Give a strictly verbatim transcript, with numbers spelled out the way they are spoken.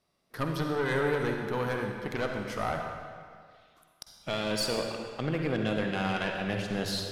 comes into their area, they can go ahead and pick it up and try? Uh, so I'm going to give another nod. I, I mentioned this